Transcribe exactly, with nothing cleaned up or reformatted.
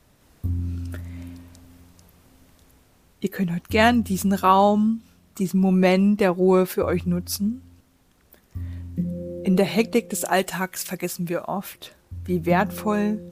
Ihr könnt heute gern diesen Raum, diesen Moment der Ruhe für euch nutzen. In der Hektik des Alltags vergessen wir oft, wie wertvoll